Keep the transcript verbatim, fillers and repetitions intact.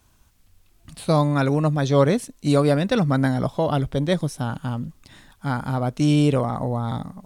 son algunos mayores y obviamente los mandan a los, a los pendejos a, a, a, a batir o a, o, a,